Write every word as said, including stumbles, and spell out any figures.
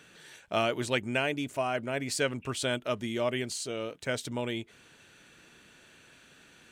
Uh, it was like ninety-five, ninety-seven percent of the audience uh, testimony